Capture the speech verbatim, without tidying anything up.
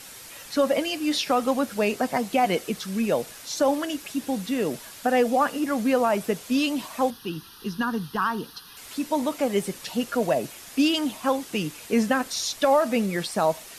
So if any of you struggle with weight, like I get it, it's real. So many people do, but I want you to realize that being healthy is not a diet. People look at it as a takeaway. Being healthy is not starving yourself